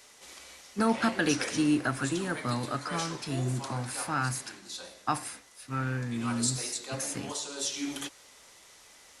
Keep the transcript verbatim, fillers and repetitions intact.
No publicly available accounting of fast offerings exists.